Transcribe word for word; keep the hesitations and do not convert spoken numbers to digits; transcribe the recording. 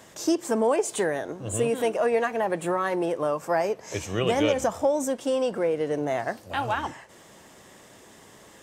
keeps the moisture in. Mm-hmm. So you think, oh, you're not going to have a dry meatloaf, right? It's really then good. Then there's a whole zucchini grated in there. Wow. Oh, wow.